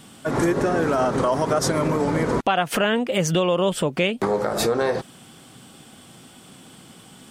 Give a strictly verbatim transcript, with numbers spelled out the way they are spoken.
Artistas y el trabajo que hacen es muy bonito. Para Frank es doloroso que en ocasiones